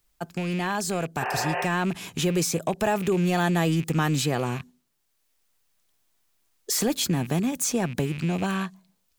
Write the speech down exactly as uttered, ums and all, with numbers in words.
můj názor, pak říkám, že by si opravdu měla najít manžela. Slečna Venecia Bejdnová